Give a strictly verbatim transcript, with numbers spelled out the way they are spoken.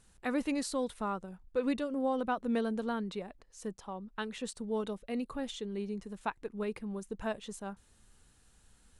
"Everything is sold, father, but we don't know all about the mill and the land yet," said Tom, anxious to ward off any question leading to the fact that Wakem was the purchaser.